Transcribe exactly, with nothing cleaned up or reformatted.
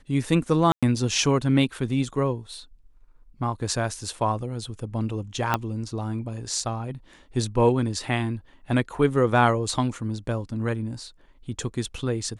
"You think the lions are sure to make for these groves?" Malchus asked his father, as with a bundle of javelins lying by his side, his bow in his hand, and a quiver of arrows hung from his belt in readiness, he took his place at